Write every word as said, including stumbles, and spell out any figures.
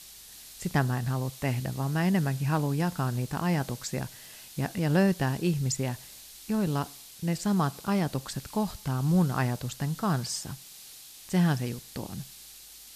Sitä mä en halua tehdä, vaan mä enemmänkin haluan jakaa niitä ajatuksia ja, ja löytää ihmisiä, joilla ne samat ajatukset kohtaa mun ajatusten kanssa. Sehän se juttu on.